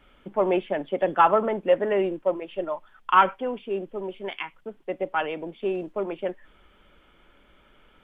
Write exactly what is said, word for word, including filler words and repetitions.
information, সেটা government লেভেলের ইনফরমেশনও আর কেউ সেই ইনফরমেশনে অ্যাক্সেস পেতে পারে এবং সেই ইনফরমেশন